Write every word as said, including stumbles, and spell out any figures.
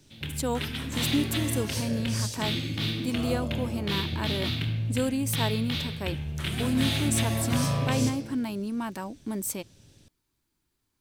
चक जिस्निथि जौथाइनि हाथाइ दिल्लीयाव गहेना आरो जरी साड़िनि थाखाय बयनिख्रुइ साबसिन बायनाय फान्नायनि मादाव मोनसे।